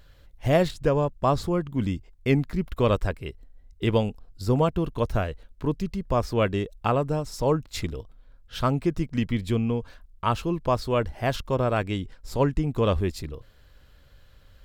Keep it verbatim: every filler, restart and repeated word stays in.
Hash দেওয়া পাসওয়ার্ডগুলি encrypt করা থাকে এবং জোম্যাটোর কথায়, প্রতিটি পাসওয়ার্ডে আলাদা "সল্ট" ছিল। সাঙ্কেতিক লিপির জন্য, আসল পাসওয়ার্ড হ্যাশ করার আগেই সল্টিং করা হয়েছিল।